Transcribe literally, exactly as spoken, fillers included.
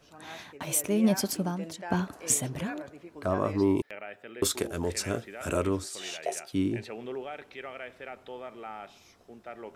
A jestli něco, co vám třeba sebral? Dává mi obrovské emoce, radost, štěstí.